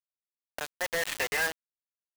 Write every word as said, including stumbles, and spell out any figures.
那边水晶